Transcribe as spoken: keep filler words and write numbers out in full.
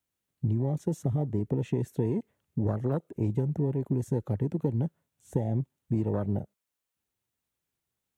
නිවාස සහ දේපළ ශේත්‍රයේ වරලත් ඒජන්තුවරයෙකු ලෙස කටයුතු කරන සෑම් වීරවර්ණ.